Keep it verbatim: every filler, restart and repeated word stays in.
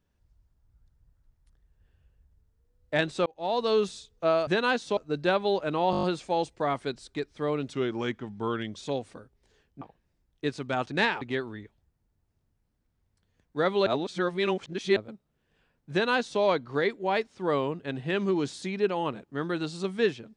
And so all those, uh, then I saw the devil and all his false prophets get thrown into a lake of burning sulfur. No, it's about to now to get real. Revelation. Then I saw a great white throne and him who was seated on it. Remember, this is a vision.